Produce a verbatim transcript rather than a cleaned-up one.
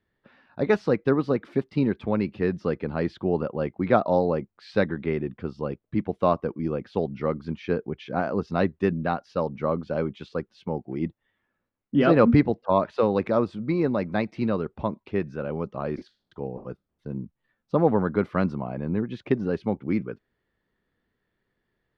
I guess like there was like fifteen or twenty kids like in high school that like we got all like segregated because like people thought that we like sold drugs and shit, which I listen, I did not sell drugs. I would just like to smoke weed. Yeah. So, you know, people talk. So like I was me and like nineteen other punk kids that I went to high school with, and some of them are good friends of mine, and they were just kids that I smoked weed with.